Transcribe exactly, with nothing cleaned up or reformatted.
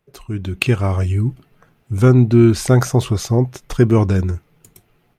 rue de Kerariou, vingt-deux, cinq cent soixante, Trébeurden